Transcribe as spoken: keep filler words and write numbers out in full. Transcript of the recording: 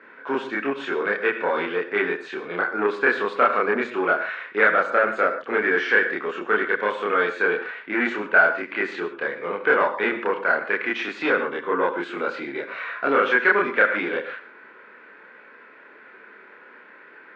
Costituzione e poi le elezioni, ma lo stesso Staffan de Mistura è abbastanza, come dire, scettico su quelli che possono essere i risultati che si ottengono, però è importante che ci siano dei colloqui sulla Siria. Allora cerchiamo di capire